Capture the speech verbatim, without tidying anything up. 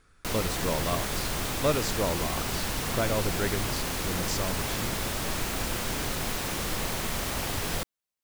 Let us draw lots, let us draw lots, cried all the brigands when they saw the chief.